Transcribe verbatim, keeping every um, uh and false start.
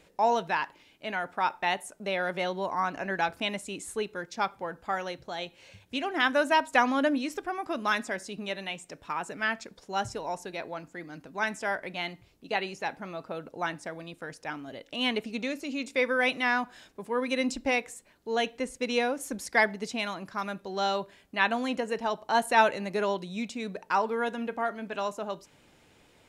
all of that in our prop bets. They are available on Underdog Fantasy, Sleeper, Chalkboard, Parlay Play. If you don't have those apps, download them. Use the promo code LineStar so you can get a nice deposit match. Plus, you'll also get one free month of LineStar. Again, you got to use that promo code LineStar when you first download it. And if you could do us a huge favor right now, before we get into picks, like this video, subscribe to the channel, and comment below. Not only does it help us out in the good old YouTube algorithm department, but also helps